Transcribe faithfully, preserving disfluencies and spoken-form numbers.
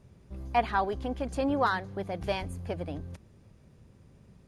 at how we can continue on with advanced pivoting.